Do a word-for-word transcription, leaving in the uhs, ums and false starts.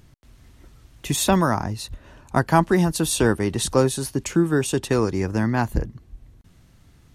To summarize, our comprehensive survey discloses the true versatility of their method.